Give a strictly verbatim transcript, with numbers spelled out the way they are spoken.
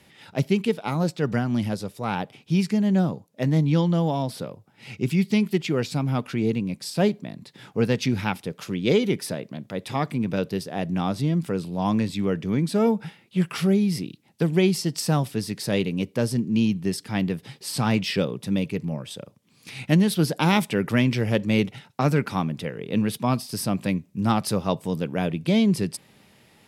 I think if Alistair Brownlee has a flat, he's going to know, and then you'll know also. If you think that you are somehow creating excitement, or that you have to create excitement by talking about this ad nauseum for as long as you are doing so, you're crazy. The race itself is exciting. It doesn't need this kind of sideshow to make it more so. And this was after Granger had made other commentary in response to something not so helpful that Rowdy Gaines had.